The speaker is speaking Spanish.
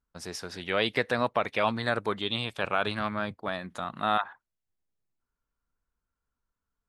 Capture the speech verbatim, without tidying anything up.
Entonces, eso, si yo ahí que tengo parqueados mis Lamborghinis y Ferraris no me doy cuenta. Ah,